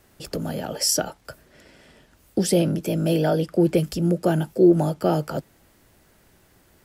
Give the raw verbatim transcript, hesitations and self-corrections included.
Hiihtomajalle saakka. Useimmiten meillä oli kuitenkin mukana kuumaa kaakaota.